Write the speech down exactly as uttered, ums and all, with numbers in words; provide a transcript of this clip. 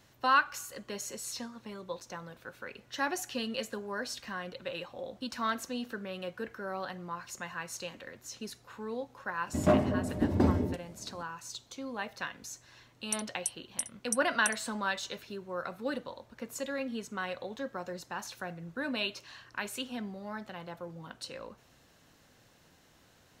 Fox, this is still available to download for free. Travis King is the worst kind of a-hole. He taunts me for being a good girl and mocks my high standards. He's cruel, crass, and has enough confidence to last two lifetimes. And I hate him. It wouldn't matter so much if he were avoidable, but considering he's my older brother's best friend and roommate, I see him more than I'd ever want to.